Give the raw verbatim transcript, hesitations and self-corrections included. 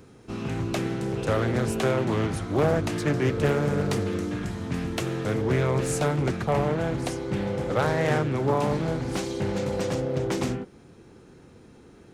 telling us there was work to be done. And we all sang the chorus of I Am the Walrus.